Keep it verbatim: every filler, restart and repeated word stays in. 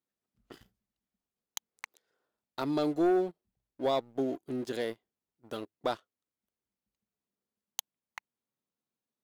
Amangu wabu njre dankpa.